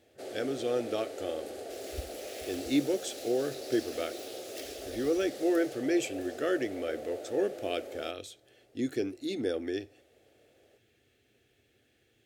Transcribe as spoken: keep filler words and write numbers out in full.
Amazon dot com, in ebooks or paperback. If you would like more information regarding my books or podcasts, you can email me